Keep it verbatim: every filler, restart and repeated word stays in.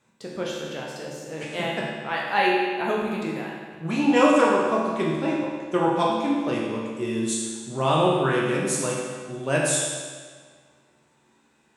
to push for justice, and I, I, I hope we can do that. We know the Republican playbook. The Republican playbook is Ronald Reagan's, like, let's